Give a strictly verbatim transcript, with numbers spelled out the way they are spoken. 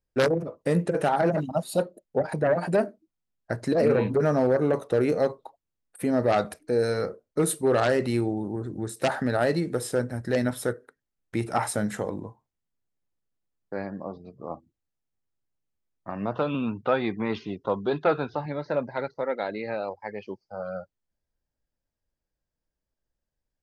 لو انت تعالى مع نفسك واحدة واحدة، هتلاقي امم. ربنا نور لك طريقك فيما بعد. اه، اصبر عادي و- و- واستحمل عادي، بس انت هتلاقي نفسك بيت احسن ان شاء الله. فاهم قصدك اه. عامة طيب ماشي. طب انت تنصحني مثلا بحاجة اتفرج عليها او حاجة اشوفها؟